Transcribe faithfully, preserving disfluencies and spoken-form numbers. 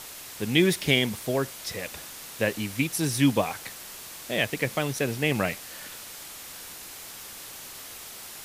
The news came before tip that Ivica Zubac, hey, I think I finally said his name right,